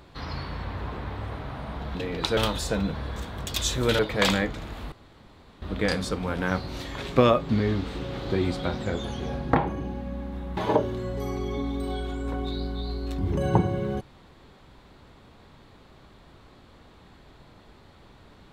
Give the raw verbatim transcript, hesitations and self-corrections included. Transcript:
Nee, zero out of percent. Two and okay, mate. We're getting somewhere now. But move these back over here.